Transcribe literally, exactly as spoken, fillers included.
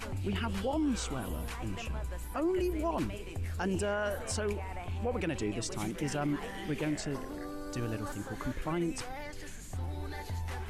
we have one swear word in the show. Only one. And uh, so what we're going to do this time is um, we're going to do a little thing called compliant